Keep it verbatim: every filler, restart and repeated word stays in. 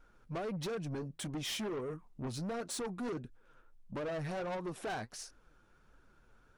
My judgment, to be sure, was not so good, but I had all the facts.